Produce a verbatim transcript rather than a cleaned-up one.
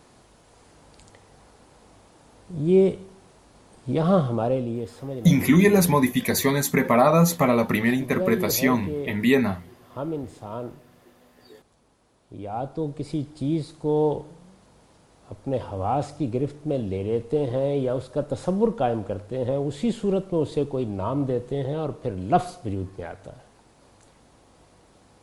Incluye las modificaciones preparadas para la primera interpretación en Viena. या तो किसी चीज़ को अपने हवास की गिरफ्त में ले लेते हैं या उसका तसव्वुर कायम करते हैं, उसी सूरत में उसे कोई नाम देते हैं और फिर लफ्ज़ वजूद में आता है।